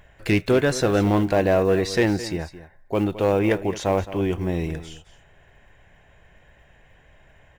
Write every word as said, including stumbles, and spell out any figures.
La escritora se remonta a la adolescencia, cuando todavía cursaba estudios medios.